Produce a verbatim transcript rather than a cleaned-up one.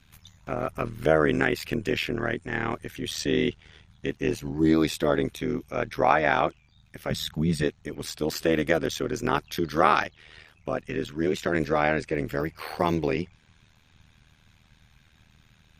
uh, a very nice condition right now. If you see, it is really starting to uh, dry out. If I squeeze it, it will still stay together, so it is not too dry. But it is really starting to dry out. It's getting very crumbly.